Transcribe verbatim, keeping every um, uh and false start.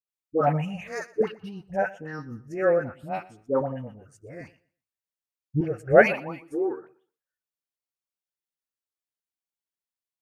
But I mean, he had fifteen touchdowns and zero interceptions going into this game. He was great at Wake Forest.